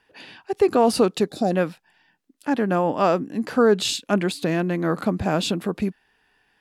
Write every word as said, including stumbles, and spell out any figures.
I think also to kind of, I don't know, uh, encourage understanding or compassion for people.